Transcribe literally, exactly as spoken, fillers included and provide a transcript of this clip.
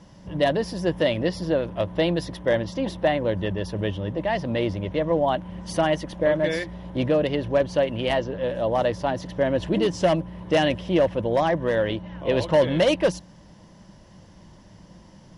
Now, this is the thing. This is a, a famous experiment. Steve Spangler did this originally. The guy's amazing. If you ever want science experiments, okay. you go to his website, and he has a, a lot of science experiments. We did some down in Kiel for the library. It was oh, okay. called Make a